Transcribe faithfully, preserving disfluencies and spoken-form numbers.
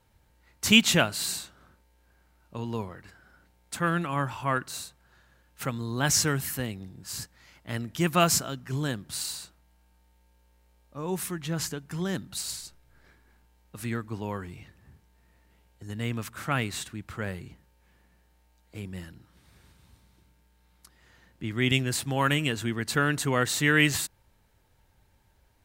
Teach us, O Lord. Turn our hearts from lesser things and give us a glimpse, oh, for just a glimpse of your glory. In the name of Christ we pray, amen. Be reading this morning as we return to our series